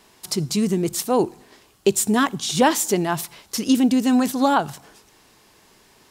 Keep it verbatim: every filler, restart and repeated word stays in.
to do the mitzvot. It's not just enough to even do them with love.